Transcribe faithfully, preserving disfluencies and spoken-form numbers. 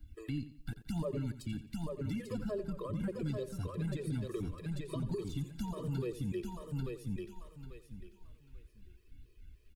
పెద్దవాళ్ళు వచ్చి దీర్ఘకాలిక కాంట్రాక్ట్ మీద సాధన చేసినప్పుడు మాకు ఎంతో ఆనందం వేసింది.